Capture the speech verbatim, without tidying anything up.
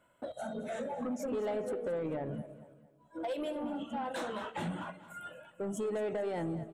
Concealer ito yan. I mean, sa ano? Concealer daw yan.